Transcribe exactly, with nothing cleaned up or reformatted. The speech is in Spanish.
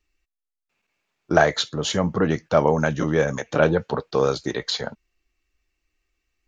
La explosión proyectaba una lluvia de metralla por todas direcciones.